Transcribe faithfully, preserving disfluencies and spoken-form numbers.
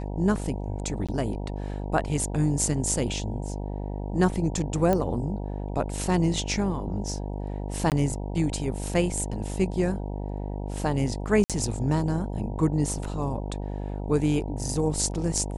nothing to relate but his own sensations, nothing to dwell on but Fanny's charms, Fanny's beauty of face and figure, Fanny's graces of manner and goodness of heart were the exhaustless